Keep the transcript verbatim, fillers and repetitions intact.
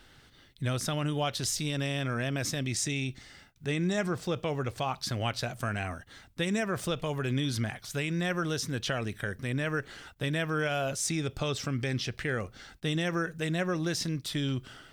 You know, someone who watches C N N or M S N B C, they never flip over to Fox and watch that for an hour. They never flip over to Newsmax. They never listen to Charlie Kirk. They never, they never uh, see the post from Ben Shapiro. They never, they never listen to